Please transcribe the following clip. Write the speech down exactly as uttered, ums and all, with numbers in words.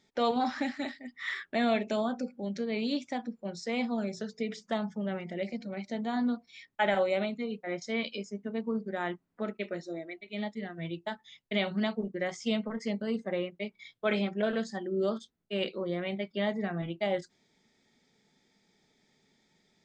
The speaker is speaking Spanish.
Tomo, mejor tomo tus puntos de vista, tus consejos, esos tips tan fundamentales que tú me estás dando para obviamente evitar ese, ese choque cultural, porque pues obviamente aquí en Latinoamérica tenemos una cultura cien por ciento diferente. Por ejemplo, los saludos, que obviamente aquí en Latinoamérica es